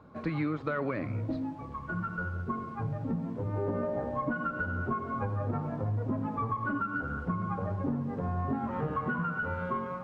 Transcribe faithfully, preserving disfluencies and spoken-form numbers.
to use their wings.